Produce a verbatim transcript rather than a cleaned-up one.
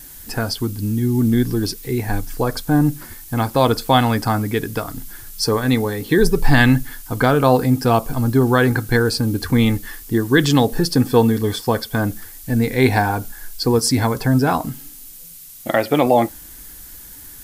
test with the new Noodler's Ahab Flex pen, and I thought it's finally time to get it done. So anyway, here's the pen. I've got it all inked up. I'm going to do a writing comparison between the original piston fill Noodler's Flex pen and the Ahab. So let's see how it turns out. All right, it's been a long